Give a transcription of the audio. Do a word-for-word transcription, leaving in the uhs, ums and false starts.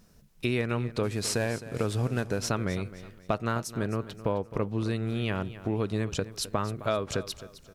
I jenom to, že se rozhodnete sami patnáct minut po probuzení a půl hodiny před, spánk, uh, před